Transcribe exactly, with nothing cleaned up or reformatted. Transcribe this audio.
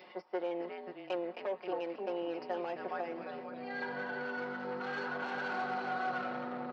interested in, in talking and singing into a microphone.